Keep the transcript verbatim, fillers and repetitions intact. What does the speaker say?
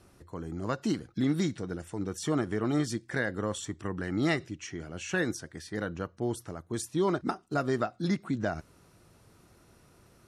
le innovative. L'invito della Fondazione Veronesi crea grossi problemi etici alla scienza, che si era già posta la questione, ma l'aveva liquidata.